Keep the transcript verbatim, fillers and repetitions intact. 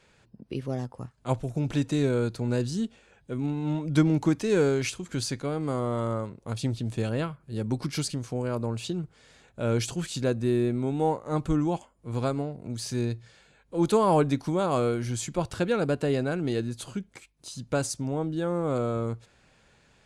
et voilà quoi. Alors pour compléter euh, ton avis, euh, de mon côté, euh, je trouve que c'est quand même un, un film qui me fait rire. Il y a beaucoup de choses qui me font rire dans le film. Euh, je trouve qu'il a des moments un peu lourds, vraiment, où c'est... Autant Harold et Kumar, euh, je supporte très bien la bataille anale, mais il y a des trucs qui passent moins bien... Euh...